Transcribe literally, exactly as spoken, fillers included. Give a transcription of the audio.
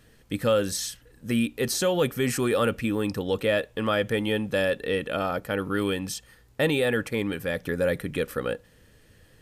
because the it's so like visually unappealing to look at, in my opinion, that it uh, kind of ruins any entertainment factor that I could get from it.